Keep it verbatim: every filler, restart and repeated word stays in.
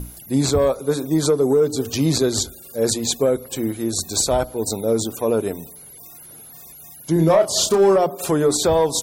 These are this, these are the words of Jesus as he spoke to his disciples and those who followed him. Do not store up for yourselves